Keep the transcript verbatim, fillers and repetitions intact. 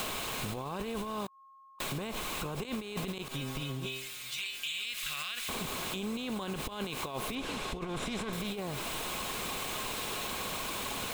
वाह रे वाह, मैं कदे मेद नहीं की थी जे ए थार इन्नी मनभानी कॉफी परोसी सकती है।